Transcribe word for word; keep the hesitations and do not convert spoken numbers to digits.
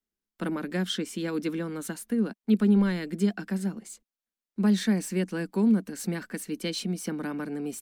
Проморгавшись, я удивленно застыла, не понимая, где оказалась. Большая светлая комната с мягко светящимися мраморными